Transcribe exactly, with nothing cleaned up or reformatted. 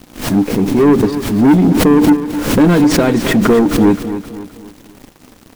Okay, here, this is really important. Then I decided to go with